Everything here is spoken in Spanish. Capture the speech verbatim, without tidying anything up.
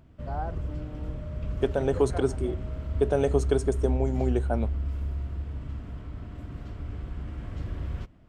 ¿Qué tan lejos crees que, qué tan lejos crees que esté muy, muy lejano?